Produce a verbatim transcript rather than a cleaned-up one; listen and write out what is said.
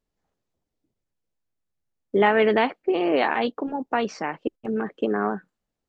La verdad es que hay como paisajes más que nada.